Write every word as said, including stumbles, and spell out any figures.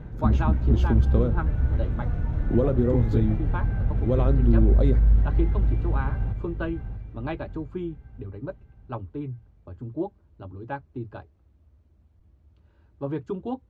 ngoại giao chiến đang thăng đẩy mạnh ولا بيراوغ زيه ولا عنده أي đã khiến không chỉ châu Á, phương Tây mà ngay cả châu Phi đều đánh mất lòng tin vào Trung Quốc là một đối tác tin cậy. Và việc Trung Quốc